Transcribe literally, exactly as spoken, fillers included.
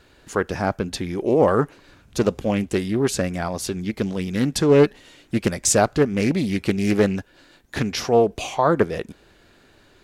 for it to happen to you, or to the point that you were saying, Allison, you can lean into it, you can accept it, maybe you can even control part of it.